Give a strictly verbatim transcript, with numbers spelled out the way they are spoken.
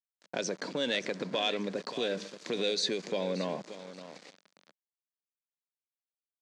as a clinic at the bottom of the cliff for those who have fallen off.